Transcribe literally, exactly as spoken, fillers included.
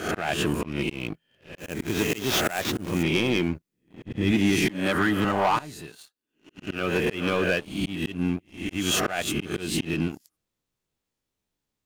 scratch them from the game. And because if they just scratch them from the game, maybe the issue never even arises. You know, that they know that he didn't, he was scratched because he didn't